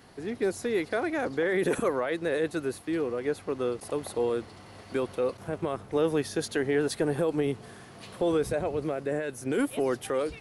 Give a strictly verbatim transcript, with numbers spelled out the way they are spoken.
As you can see, it kind of got buried up right in the edge of this field. I guess where the subsoil had built up. I have my lovely sister here that's going to help me pull this out with my dad's new Ford truck.